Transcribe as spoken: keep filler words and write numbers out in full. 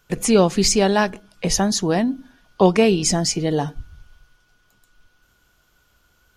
Bertsio ofizialak esan zuen hogei izan zirela.